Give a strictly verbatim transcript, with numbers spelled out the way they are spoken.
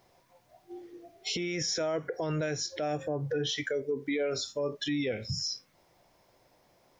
He served on the staff of the Chicago Bears for three years.